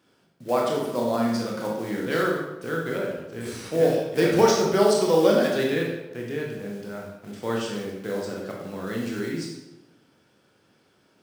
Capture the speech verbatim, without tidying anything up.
Watch out for the Lions in a couple years. They're they're good. They, oh, they pushed the Bills to the limit. They did. They did. And uh, unfortunately, the Bills had a couple more injuries.